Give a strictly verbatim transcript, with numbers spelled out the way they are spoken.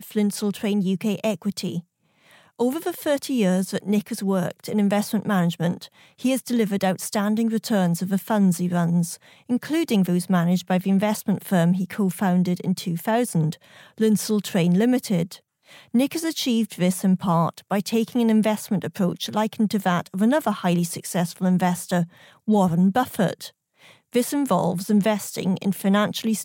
Flinsell trained U K equity. Over the thirty years that Nick has worked in investment management, he has delivered outstanding returns of the funds he runs, including those managed by the investment firm he co-founded in two thousand, Flinsell Train Limited. Nick has achieved this in part by taking an investment approach likened to that of another highly successful investor, Warren Buffett. This involves investing in financially